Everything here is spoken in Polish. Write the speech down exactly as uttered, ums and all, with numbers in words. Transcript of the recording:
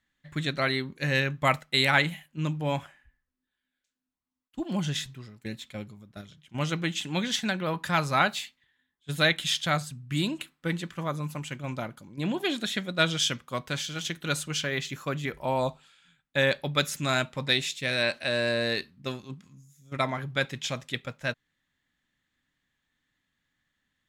pójdzie dalej Bard A I, no bo tu może się dużo wiele ciekawego wydarzyć. Może być, może się nagle okazać, że za jakiś czas Bing będzie prowadzącą przeglądarką. Nie mówię, że to się wydarzy szybko. Też rzeczy, które słyszę, jeśli chodzi o e, obecne podejście e, do, w ramach bety ChatGPT,